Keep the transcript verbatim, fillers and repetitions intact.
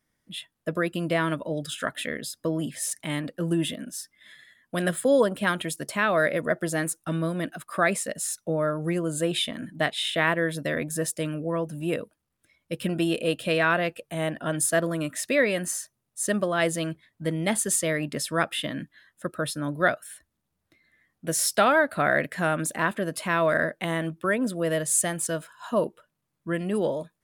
the breaking down of old structures, beliefs, and illusions. When the Fool encounters the tower, it represents a moment of crisis or realization that shatters their existing worldview. It can be a chaotic and unsettling experience, symbolizing the necessary disruption for personal growth. The Star card comes after the tower and brings with it a sense of hope, renewal,